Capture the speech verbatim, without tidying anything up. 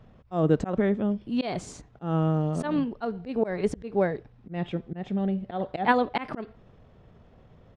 Oh, the Tyler Perry film? Yes. Uh, Some a big word. It's a big word. Matri- matrimony? Al- ac- Al- acrom-